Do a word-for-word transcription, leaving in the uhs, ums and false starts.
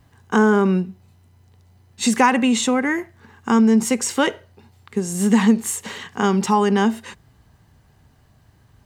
Um, she's got to be shorter um, than six foot because that's um, tall enough.